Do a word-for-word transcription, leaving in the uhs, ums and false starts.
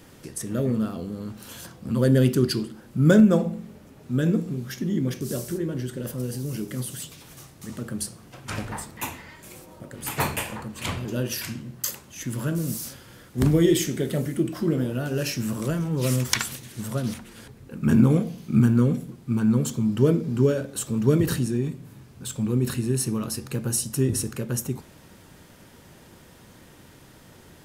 C'est là où on, a, on, on aurait mérité autre chose. Maintenant, maintenant, donc je te dis, moi je peux perdre tous les matchs jusqu'à la fin de la saison, j'ai aucun souci. Mais pas comme ça. Pas comme ça. Pas comme ça. Pas comme ça. Là, je suis, je suis vraiment... Vous me voyez, je suis quelqu'un plutôt de cool, mais là, là, je suis vraiment, vraiment frustré. Vraiment. Maintenant, maintenant, maintenant, ce qu'on doit, doit, ce qu'on doit maîtriser, ce qu'on doit maîtriser, c'est voilà, cette capacité, cette capacité